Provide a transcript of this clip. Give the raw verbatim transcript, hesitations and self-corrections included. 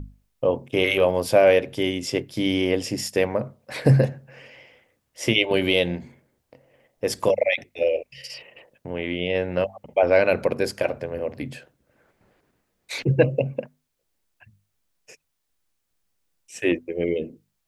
Ok, vamos a ver qué dice aquí el sistema. Sí, muy bien. Es correcto. Muy bien, ¿no? Vas a ganar por descarte, mejor dicho. Sí, sí, muy bien.